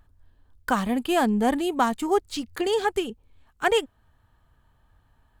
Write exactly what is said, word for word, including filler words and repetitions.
કારણ કે અંદરની બાજુઓ ચીકણી હતી અને